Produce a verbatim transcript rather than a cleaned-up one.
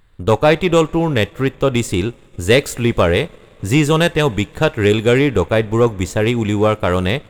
ডকাইতি দলটোৰ নেতৃত্ব দিছিল জেক স্লিপাৰে, যিজনে তেওঁ বিখ্যাত ৰেলগাড়ীৰ ডকাইতবোৰক বিচাৰি উলিওৱাৰ কাৰণে